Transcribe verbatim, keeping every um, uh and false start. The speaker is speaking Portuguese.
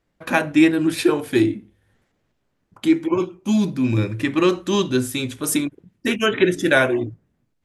a cadeira no chão, feio. Quebrou tudo, mano. Quebrou tudo, assim. Tipo assim, não sei de onde que eles tiraram isso.